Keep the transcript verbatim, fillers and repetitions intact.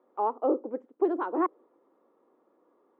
อ๋อเออกูเป็นเพื่อนเจ้าสาวก็ได้